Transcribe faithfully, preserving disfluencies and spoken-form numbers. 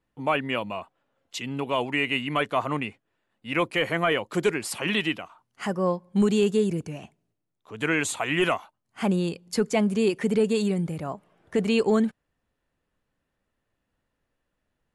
말미암아 진노가 우리에게 임할까 하노니 이렇게 행하여 그들을 살리리라 하고 무리에게 이르되 그들을 살리라 하니 족장들이 그들에게 이른 대로 그들이 온